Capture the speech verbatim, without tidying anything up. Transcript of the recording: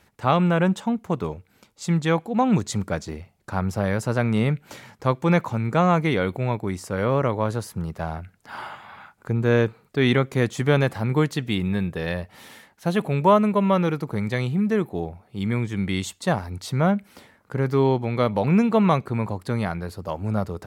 다음 날은 청포도, 심지어 꼬막 무침까지. 감사해요 사장님. 덕분에 건강하게 열공하고 있어요 라고 하셨습니다. 근데 또 이렇게 주변에 단골집이 있는데 사실 공부하는 것만으로도 굉장히 힘들고 임용 준비 쉽지 않지만 그래도 뭔가 먹는 것만큼은 걱정이 안 돼서 너무나도